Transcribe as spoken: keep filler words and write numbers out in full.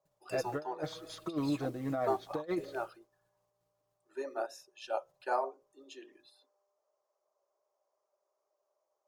Présentant la Constitution peint par Henari Wehmas, J. Carl Ingelius.